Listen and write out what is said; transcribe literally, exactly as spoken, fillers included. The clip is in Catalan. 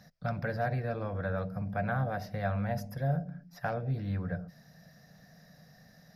L'empresari de l'obra del campanar va ser el mestre Salvi Lliura.